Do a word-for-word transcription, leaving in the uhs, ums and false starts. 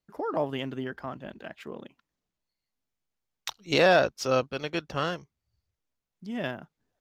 record all the end of the year content, actually. Yeah, it's uh, been a good time. Yeah.